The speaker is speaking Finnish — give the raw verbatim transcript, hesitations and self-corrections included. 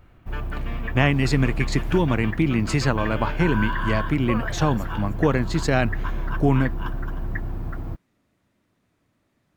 Näin esimerkiksi tuomarin pillin sisällä oleva helmi jää pillin saumattoman kuoren sisään, kun